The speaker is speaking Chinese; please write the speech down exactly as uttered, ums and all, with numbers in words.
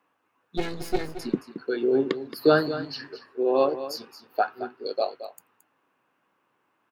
烟酰苷可由乳酸乙酯和苷反应得到。